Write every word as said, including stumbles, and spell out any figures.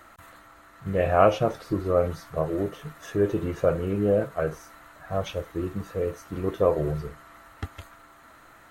In der Herrschaft zu Solms-Baruth führte die Familie als Herrschaft Wildenfels die Luther-Rose.